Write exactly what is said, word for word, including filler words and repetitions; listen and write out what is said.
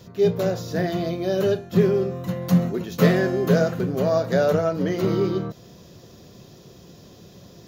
If I sang out a tune, would you stand up and walk out on me?